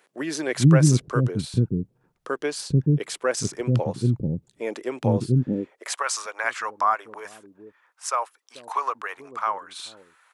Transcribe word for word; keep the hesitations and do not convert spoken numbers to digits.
Reason expresses purpose. Purpose expresses impulse, and impulse expresses a natural body with self-equilibrating powers.